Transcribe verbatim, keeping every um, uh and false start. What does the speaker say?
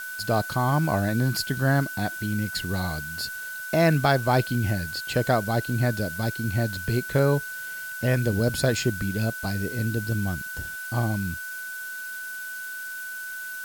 dot com or on Instagram at Phoenix Rods. And by Viking Heads. Check out Viking Heads at Viking Heads Bait Co. And the website should be up by the end of the month. Um,